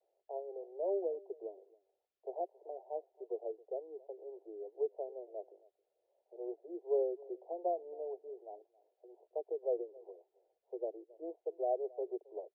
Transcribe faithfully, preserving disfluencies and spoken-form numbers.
I am in no way to blame. Perhaps my housekeeper has done you some injury of which I know nothing. And with these words, he turned on Nina with his knife and stuck it right into her, so that he pierced the bladder filled with blood.